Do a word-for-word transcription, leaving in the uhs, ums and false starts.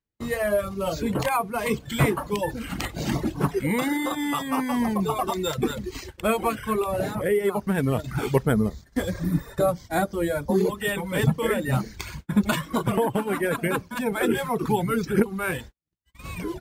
Jävlar. Så jävla äckligt gott. Mm. Jag bara kolla vad det är. Hej, hej, bort med händerna. Bort med händerna. Ja, ät och gör. Okej, själv får välja. Okej, välj vart kommer du till mig.